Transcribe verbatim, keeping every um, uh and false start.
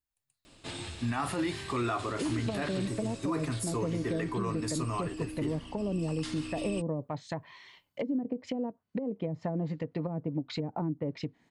Nathalie collabora come interprete di due canzoni delle colonne sonore del film. Kolonialismista Euroopassa. Esimerkiksi siellä Belgiassa on esitetty vaatimuksia anteeksi